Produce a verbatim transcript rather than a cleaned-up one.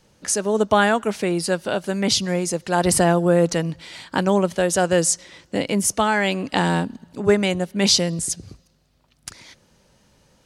of all the biographies of, of the missionaries, of Gladys Aylward and, and all of those others, the inspiring uh, women of missions.